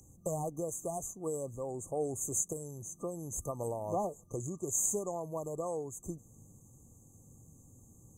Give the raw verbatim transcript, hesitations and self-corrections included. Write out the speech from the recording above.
And I guess that's where those whole sustained strings come along. Right. Because you can sit on one of those, keep